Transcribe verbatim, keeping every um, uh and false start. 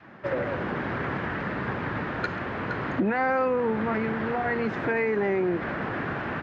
No, my line is failing.